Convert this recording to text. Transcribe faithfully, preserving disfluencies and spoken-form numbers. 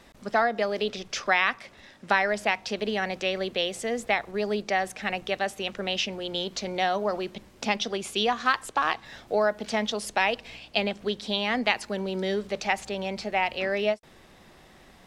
With our ability to track virus activity on a daily basis, that really does kind of give us the information we need to know where we potentially see a hot spot or a potential spike. And if we can, that's when we move the testing into that area.